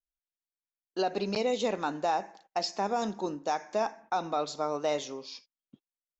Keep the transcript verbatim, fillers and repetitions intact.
La primera germandat estava en contacte amb els valdesos.